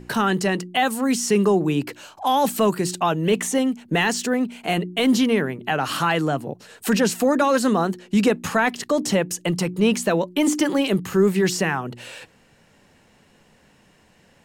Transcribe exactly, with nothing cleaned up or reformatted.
content every single week, all focused on mixing, mastering, and engineering at a high level. For just four dollars a month, you get practical tips and techniques that will instantly improve your sound.